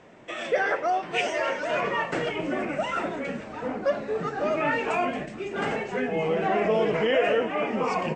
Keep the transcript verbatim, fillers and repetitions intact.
You're over here. Well, there's all the beer.